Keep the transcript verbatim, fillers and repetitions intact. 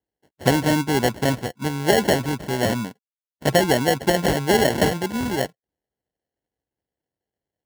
层层度的穿刺，那热才是自然的，那它软的穿刺，热软才是自然。